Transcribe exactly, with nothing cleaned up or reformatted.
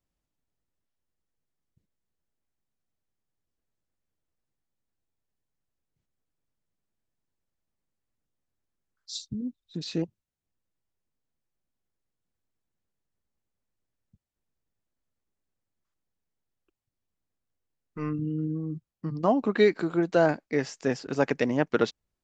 Sí, sí, sí. Mm, no, creo que, creo que ahorita este es, es la que tenía, pero